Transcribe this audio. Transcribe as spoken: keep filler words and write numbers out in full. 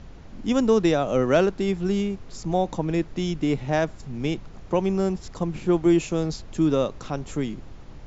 Even though they are a relatively small community, they have made prominent contributions to the country.